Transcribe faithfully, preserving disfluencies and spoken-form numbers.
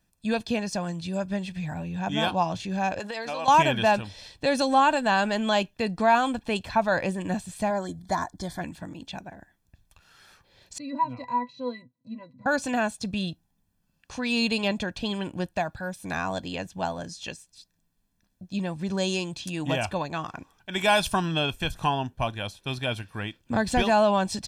You have Candace Owens, you have Ben Shapiro, you have yep. Matt Walsh, you have there's I a lot Candace of them. Too. There's a lot of them, and like the ground that they cover isn't necessarily that different from each other. So you have no. to actually, you know, the person has to be creating entertainment with their personality as well as just, you know, relaying to you what's yeah. going on. And the guys from the Fifth Column podcast, those guys are great. Mark Sardella wants to